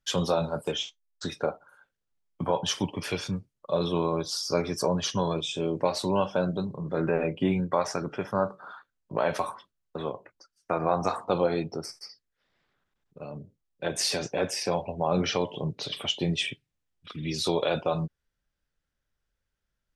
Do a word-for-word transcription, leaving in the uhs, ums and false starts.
schon sagen, hat der Schiedsrichter überhaupt nicht gut gepfiffen. Also das sage ich jetzt auch nicht nur, weil ich äh, Barcelona-Fan bin und weil der gegen Barca gepfiffen hat, aber einfach, also da waren Sachen dabei, dass ähm, er hat sich ja, er hat sich ja auch nochmal angeschaut und ich verstehe nicht, wieso er dann